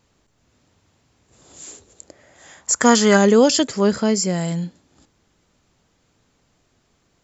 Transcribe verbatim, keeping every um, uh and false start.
скажи алеша твой хозяин